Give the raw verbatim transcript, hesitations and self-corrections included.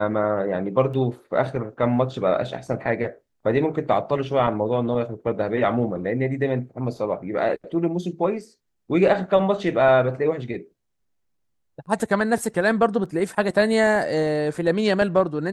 ما يعني برضو في اخر كام ماتش ما بقاش احسن حاجه، فدي ممكن تعطله شويه عن موضوع ان هو ياخد الكره الذهبيه عموما، لان دي دايما محمد صلاح يبقى طول الموسم كويس، ويجي اخر كام ماتش يبقى بتلاقيه وحش جدا. حتى كمان نفس الكلام برضو بتلاقيه في حاجه تانية، آه، في لامين يامال برضو، ان